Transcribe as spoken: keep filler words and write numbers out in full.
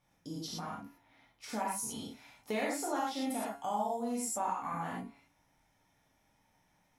each month. Trust me, their selections are always spot on.